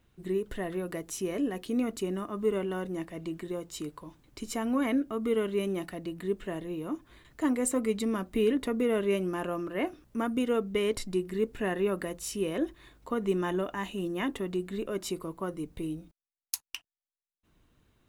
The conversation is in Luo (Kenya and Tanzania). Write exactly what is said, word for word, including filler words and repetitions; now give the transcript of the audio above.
digri prariyo gachiel lakini otieno obiro lor nyaka digri ochiko. Tich Ang'wen obiro rieny nyaka digri prariyo, ka Ngeso gi Jumapil to biro rieny maromre, mabiro bet digri prariyo gachiel kodhi malo ahinya to digri ochiko kodhi piny.